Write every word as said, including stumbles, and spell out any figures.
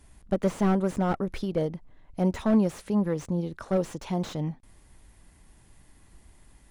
But the sound was not repeated, and Tonia's fingers needed close attention.